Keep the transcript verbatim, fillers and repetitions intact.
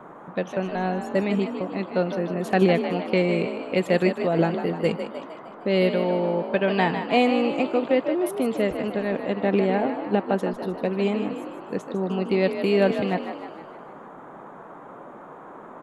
personas de México, entonces me salía como que ese ritual antes de, pero, pero nada, en, en concreto mis quince en, re- en realidad la pasé súper bien, estuvo muy divertido al final.